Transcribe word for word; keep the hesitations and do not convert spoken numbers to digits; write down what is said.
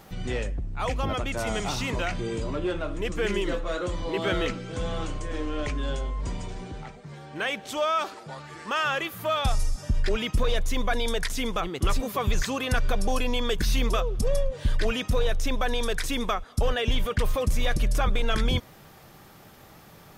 Yeah. Au kama biti imemshinda, ah, okay. Unajua na nipe mimi. Nipe mimi. Naitwa Maarifa. Ulipo yatimba nimetimba, nakufa vizuri na kaburi nimechimba. Ulipo yatimba nimetimba, ona ilivyo tofauti ya kitambi na mimi.